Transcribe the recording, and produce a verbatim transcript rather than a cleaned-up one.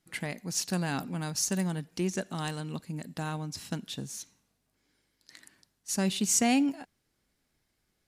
track was still out when I was sitting on a desert island looking at Darwin's finches. So she sang